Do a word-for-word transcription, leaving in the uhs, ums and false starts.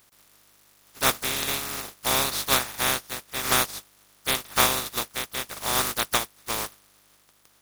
The building also has a famous penthouse located on the top floor.